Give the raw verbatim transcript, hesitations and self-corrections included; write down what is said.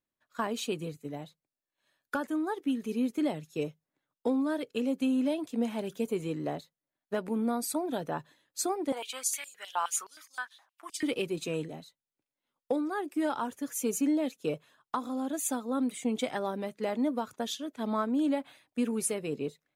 xahiş edirdilər. Qadınlar bildirirdilər ki, onlar elə deyilən kimi hərəkət edirlər və bundan sonra da son dərəcə səy və razılıqla bu cür edəcəklər. Onlar güya artıq sezirlər ki, ağaları sağlam düşüncə əlamətlərini vaxtaşırı tamamilə biruzə verir